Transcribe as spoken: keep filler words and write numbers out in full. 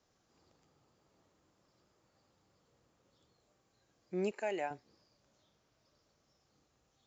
николя